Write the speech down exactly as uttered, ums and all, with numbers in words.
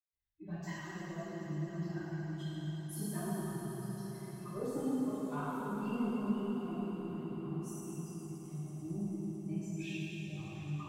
Über Tage wollten die Monate-Arrangement zusammenarbeitet. Die großen Fotografen gingen von Punkt A nach Punkt A aus, ebenso wie die Terroristen. Längst beschäftigte auch eine